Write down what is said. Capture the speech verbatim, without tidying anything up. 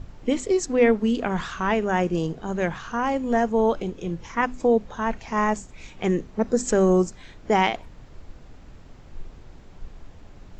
This is where we are highlighting other high-level and impactful podcasts and episodes that